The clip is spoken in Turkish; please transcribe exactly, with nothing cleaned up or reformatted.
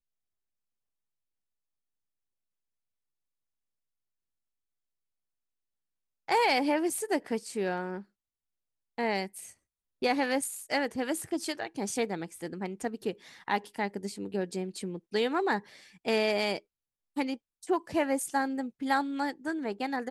E hevesi de kaçıyor. Evet. Ya heves, evet hevesi kaçıyor derken şey demek istedim. Hani tabii ki erkek arkadaşımı göreceğim için mutluyum ama eee, hani çok heveslendim, planladın ve genelde